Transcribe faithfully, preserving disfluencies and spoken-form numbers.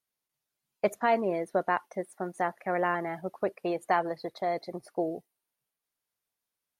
Its pioneers were Baptists from South Carolina who quickly established a church and school.